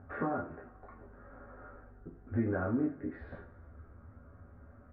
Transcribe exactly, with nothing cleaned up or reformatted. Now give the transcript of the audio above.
Φαν. Δυναμίτης.